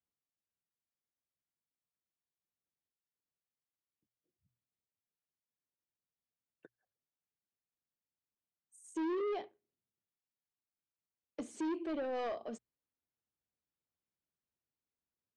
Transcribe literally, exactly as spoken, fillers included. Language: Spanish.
Sí, sí, pero, o